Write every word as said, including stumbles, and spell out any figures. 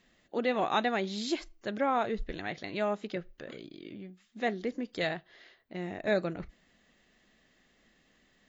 Och det var, ja, det var en jättebra utbildning verkligen. Jag fick upp väldigt mycket eh, ögon upp